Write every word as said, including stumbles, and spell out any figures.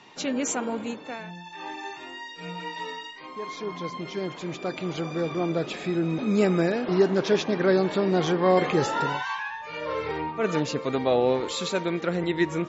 Czy niesamowite. Pierwszy uczestniczyłem w czymś takim, żeby oglądać film niemy i jednocześnie grającą na żywo orkiestrę. Bardzo mi się podobało. Przyszedłem trochę nie wiedząc,